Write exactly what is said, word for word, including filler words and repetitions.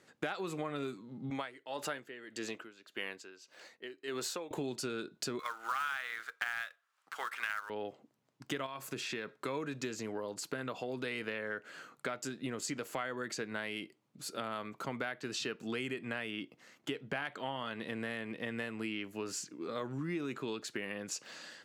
That was one of the, my all-time favorite Disney Cruise experiences. It, it was so cool to to arrive at Port Canaveral, get off the ship, go to Disney World, spend a whole day there, got to, you know, see the fireworks at night, um, come back to the ship late at night, get back on, and then and then leave. Was a really cool experience.